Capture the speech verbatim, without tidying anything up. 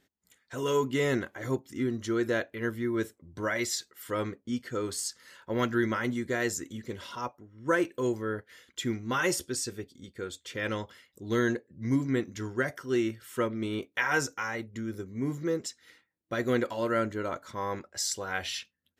Hello again. I hope that you enjoyed that interview with Bryce from Ecos. I wanted to remind you guys that you can hop right over to my specific Ecos channel, learn movement directly from me as I do the movement by going to allaroundjoe.com slash